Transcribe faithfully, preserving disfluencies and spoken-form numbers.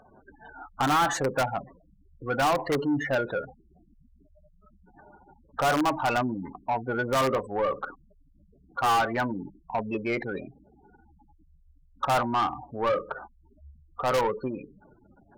Anashritah, without taking shelter. Karma phalam, of the result of work. Karyam, obligatory. Karma, work. Karoti,